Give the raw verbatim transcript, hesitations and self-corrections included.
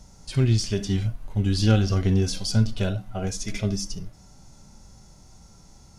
Les élections législatives conduisirent les organisations syndicales à rester clandestines.